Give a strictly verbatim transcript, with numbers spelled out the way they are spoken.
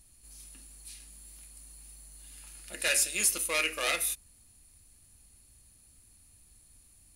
Okay, so here's the photograph.